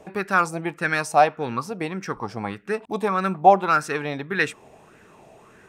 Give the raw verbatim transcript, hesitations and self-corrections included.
P tarzında bir temaya sahip olması benim çok hoşuma gitti. Bu temanın Borderlands evreniyle birleşmesi